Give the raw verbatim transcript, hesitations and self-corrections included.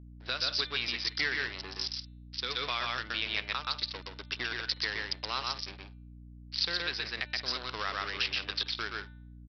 Thus, with these experiences, so far from being an obstacle to pure experience philosophy, serve as an excellent corroboration of the truth.